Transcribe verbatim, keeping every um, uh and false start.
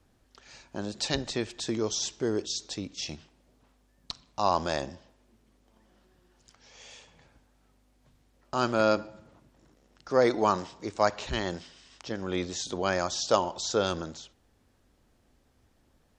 and attentive to your Spirit's teaching. Amen. I'm a great one, if I can. Generally, this is the way I start sermons.